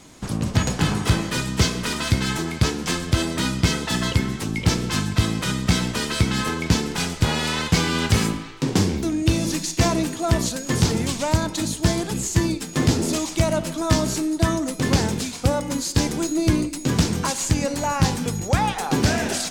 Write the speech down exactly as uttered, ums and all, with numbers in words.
Close and don't look round, keep up and stick with me. I see a light, look where?